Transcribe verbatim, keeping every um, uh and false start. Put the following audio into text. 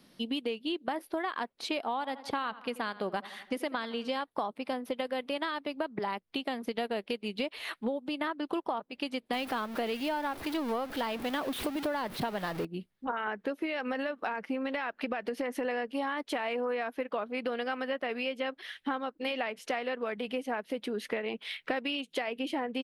भी देगी, बस थोड़ा अच्छे और अच्छा आपके साथ होगा। जैसे मान लीजिए आप कॉफी कंसिडर करते हैं ना, आप एक बार ब्लैक टी कंसिडर करके दीजिए, वो भी ना बिल्कुल कॉफी के जितना ही काम करेगी और आपकी जो वर्क लाइफ है ना उसको भी थोड़ा अच्छा बना देगी। हाँ, तो फिर मतलब आखिरी में आपकी बातों से ऐसा लगा कि हाँ, चाय हो या फिर कॉफी, दोनों का मजा तभी है जब हम अपने लाइफस्टाइल और बॉडी के हिसाब से चूज करें। कभी चाय की शांति